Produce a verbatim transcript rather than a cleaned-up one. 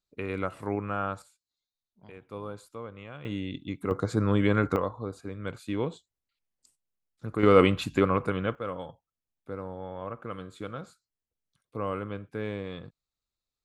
eh, las runas, eh, todo esto venía y, y creo que hacen muy bien el trabajo de ser inmersivos. El Código Da Vinci, te digo, no lo terminé, pero, pero ahora que lo mencionas, probablemente